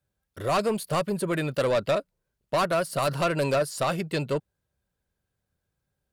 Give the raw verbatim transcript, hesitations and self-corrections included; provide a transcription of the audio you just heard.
రాగం స్థాపించబడిన తర్వాత, పాట సాధారణంగా సాహిత్యంతో